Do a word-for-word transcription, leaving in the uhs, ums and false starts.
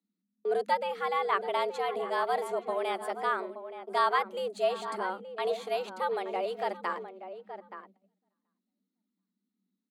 मृतदेहाला लाकडांच्या ढिगावर झोपवण्याचं काम गावातली ज्येष्ठ आणि श्रेष्ठ मंडळी करतात.